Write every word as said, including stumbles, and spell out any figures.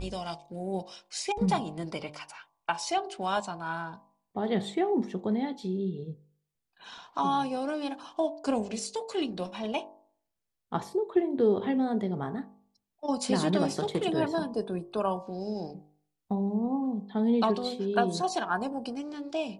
아니더라고. 수영장 응. 있는 데를 가자. 나 수영 좋아하잖아. 맞아. 수영은 무조건 해야지. 아, 그치? 여름이라, 어, 그럼 우리 스노클링도 할래? 아, 스노클링도 할 만한 데가 많아? 어, 나 안 제주도에 해봤어, 스노클링 할 만한 제주도에서. 데도 있더라고. 어, 당연히 나도, 나도 좋지. 사실 안 해보긴 했는데,